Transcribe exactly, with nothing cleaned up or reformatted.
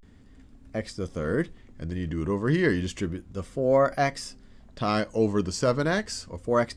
x to the third, and then you do it over here. You distribute the four x time over the seven x, or four x